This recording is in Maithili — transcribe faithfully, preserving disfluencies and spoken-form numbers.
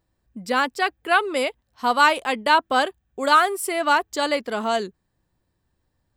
जाँचक क्रममे हवाई अड्डा पर उड़ान सेवा चलैत रहल।